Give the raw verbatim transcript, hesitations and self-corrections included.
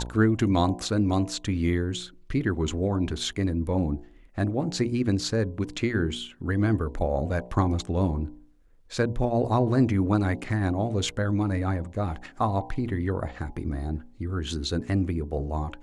grew to months and months to years. Peter was worn to skin and bone, and once he even said with tears, "Remember, Paul, that promised loan." Said Paul, "I'll lend you when I can all the spare money I have got." Ah, Peter, you're a happy man. Yours is an enviable lot.